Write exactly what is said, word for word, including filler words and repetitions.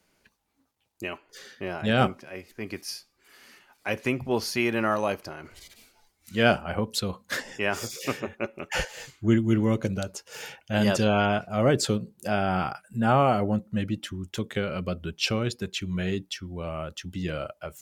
Yeah, yeah, yeah. I think, I think it's. I think we'll see it in our lifetime. Yeah, I hope so. Yeah, we'll we'll work on that. And yeah. uh, all right, so uh, now I want maybe to talk uh, about the choice that you made to uh, to be a, a